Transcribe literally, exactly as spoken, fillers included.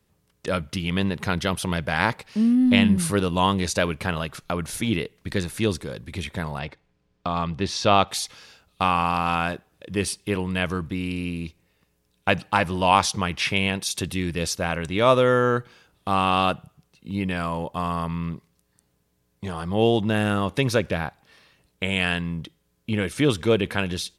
a demon that kind of jumps on my back. Mm. And for the longest, I would kind of like, I would feed it because it feels good, because you're kind of like, um, this sucks. Uh, this, it'll never be, I've, I've lost my chance to do this, that, or the other. Uh, you know, um, you know, I'm old now, things like that. And, you know, it feels good to kind of just